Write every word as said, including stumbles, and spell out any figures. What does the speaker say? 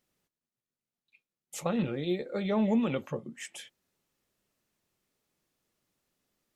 Finally, a young woman approached.